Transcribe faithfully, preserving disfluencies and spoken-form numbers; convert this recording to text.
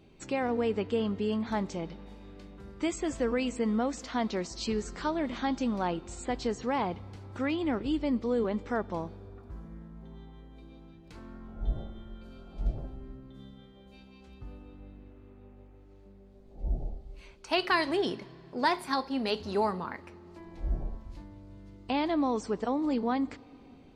scare away the game being hunted. This is the reason most hunters choose colored hunting lights such as red, green or even blue and purple. Take our lead. Let's help you make your mark. Animals with only one